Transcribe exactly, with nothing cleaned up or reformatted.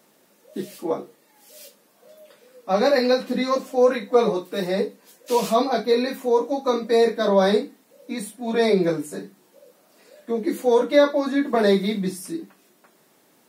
Equal. अगर angle three और four equal होते हैं तो हम अकेले फोर को कंपेयर करवाएं इस पूरे एंगल से, क्योंकि फोर के अपोजिट बनेगी बीसी।